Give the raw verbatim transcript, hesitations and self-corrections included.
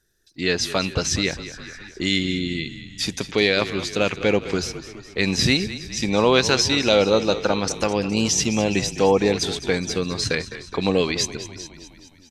y es fantasía. Y sí te puede llegar a frustrar, pero pues en sí, si no lo ves así, la verdad la trama está buenísima, la historia, el suspenso, no sé, ¿cómo lo viste?